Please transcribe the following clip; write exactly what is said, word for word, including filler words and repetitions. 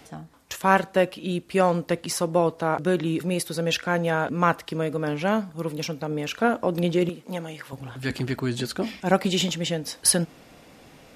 Czwartek i piątek i sobota byli w miejscu zamieszkania matki mojego męża, również on tam mieszka. Od niedzieli nie ma ich w ogóle. W jakim wieku jest dziecko? Rok i dziesięć miesięcy, syn.